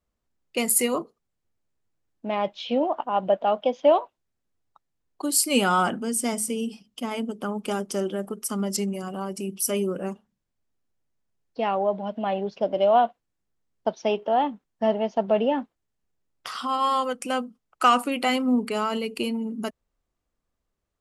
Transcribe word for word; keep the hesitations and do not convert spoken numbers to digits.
कैसे हो? मैं अच्छी हूँ। आप बताओ कैसे हो। कुछ नहीं यार, बस ऐसे ही। क्या ही बताऊं, क्या चल रहा है कुछ समझ ही नहीं आ रहा, अजीब सा ही हो रहा है। क्या हुआ, बहुत मायूस लग रहे हो आप। सब सही तो है? घर में सब बढ़िया? हाँ मतलब काफी टाइम हो गया, लेकिन